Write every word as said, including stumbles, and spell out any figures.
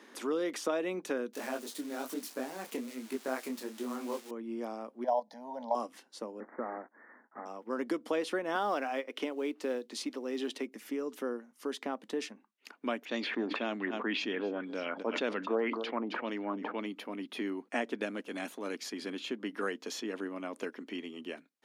it's really exciting to, to have the student athletes back and, and get back into doing what we uh, we all do and love. So it's uh, uh, we're in a good place right now, and I, I can't wait to to see the Lasers take the field for first competition. Mike, thanks for your time. We appreciate it. And uh, let's have a great twenty twenty-one twenty twenty-two academic and athletic season. It should be great to see everyone out there competing again.